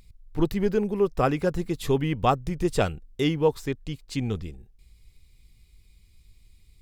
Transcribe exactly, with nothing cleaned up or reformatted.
প্রতিবেদনগুলোর তালিকা থেকে ছবি বাদ দিতে চান, এই বক্সে টিক চিহ্ন দিন।